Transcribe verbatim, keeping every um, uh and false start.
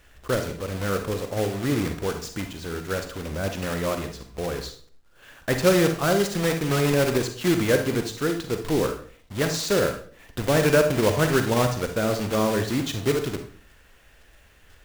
present, but in Mariposa all really important speeches are addressed to an imaginary audience of boys. I tell you, if I was to make a million out of this Q B, I'd give it straight to the poor. Yes, sir. Divide it up into a hundred lots of a thousand dollars each and give it to the...